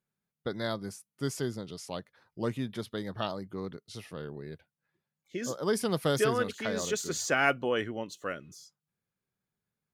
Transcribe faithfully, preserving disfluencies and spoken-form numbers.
but now this this season, just like Loki just being apparently good, it's just very weird. He's at least in the first Dylan, season. He's just good. a sad boy who wants friends.